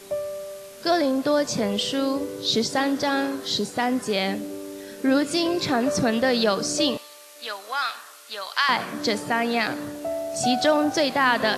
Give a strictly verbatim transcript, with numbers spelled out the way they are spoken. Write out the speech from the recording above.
哥林多前书十三章十三节，如今常存的有信、有望、有爱这三样，其中最大的